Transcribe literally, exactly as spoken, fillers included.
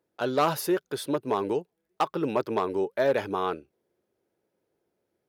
اللہ سے قسمت مانگو، عقل مت مانگو اے رحمان